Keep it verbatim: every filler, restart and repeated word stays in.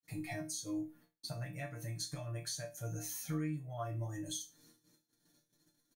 can cancel. So I think everything's gone except for the three y minus